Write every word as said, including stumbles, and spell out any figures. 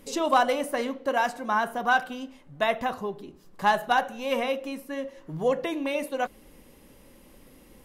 देशों वाले संयुक्त राष्ट्र महासभा की बैठक होगी। खास बात यह है कि इस वोटिंग में सुरक्षा